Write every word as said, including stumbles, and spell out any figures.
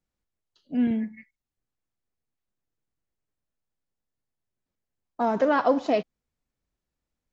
Ừ. Ờ, tức là ông sẽ